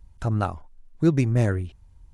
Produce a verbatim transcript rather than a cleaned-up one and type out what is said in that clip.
Come now, we'll be merry.